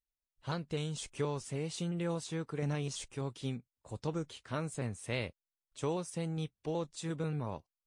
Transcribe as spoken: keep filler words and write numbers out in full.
反天主教精神領袖紅主教金、寿感染性。朝鮮日報中文網。